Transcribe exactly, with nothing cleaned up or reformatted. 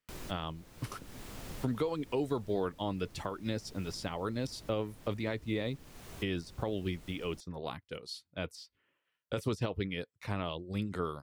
um, from going overboard on the tartness and the sourness of, of the I P A is probably the oats and the lactose. That's that's what's helping it kind of linger